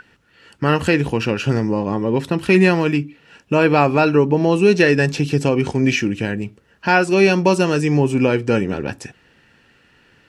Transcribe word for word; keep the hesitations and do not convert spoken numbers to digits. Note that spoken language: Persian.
منم خیلی خوشحال شدم واقعا و گفتم خیلی عالی. لایو اول رو با موضوع جدیدن چه کتابی خوندی شروع کردیم. هر از گاهی هم بازم از این موضوع لایو داریم البته.